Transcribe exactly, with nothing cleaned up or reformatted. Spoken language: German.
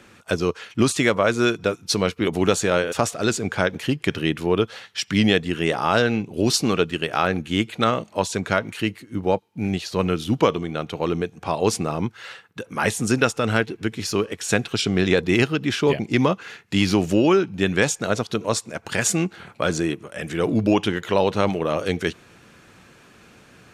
Also lustigerweise, da, zum Beispiel, obwohl das ja fast alles im Kalten Krieg gedreht wurde, spielen ja die realen Russen oder die realen Gegner aus dem Kalten Krieg überhaupt nicht so eine super dominante Rolle mit ein paar Ausnahmen. Meistens sind das dann halt wirklich so exzentrische Milliardäre, die Schurken ja. immer, die sowohl den Westen als auch den Osten erpressen, weil sie entweder U-Boote geklaut haben oder irgendwelche